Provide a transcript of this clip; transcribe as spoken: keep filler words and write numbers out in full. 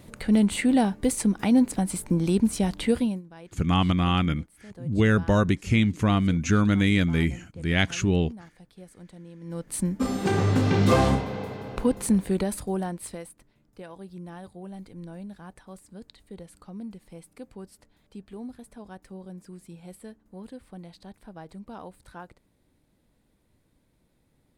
können Schüler bis zum einundzwanzigsten Lebensjahr Thüringen weit phenomenon and where Barbie came from in Germany and the the actual nutzen. Putzen für das Rolandsfest. Der Original Roland im neuen Rathaus wird für das kommende Fest geputzt. Diplom-Restauratorin Susi Hesse wurde von der Stadtverwaltung beauftragt.